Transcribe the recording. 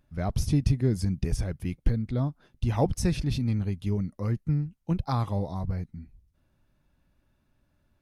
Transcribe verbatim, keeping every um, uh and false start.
Erwerbstätige sind deshalb Wegpendler, die hauptsächlich in den Regionen Olten und Aarau arbeiten.